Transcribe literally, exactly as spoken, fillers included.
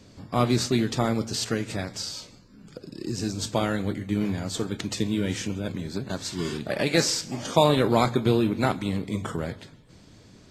Obviously, your time with the Stray Cats is inspiring what you're doing now, sort of a continuation of that music. Absolutely. I, I guess calling it rockabilly would not be incorrect.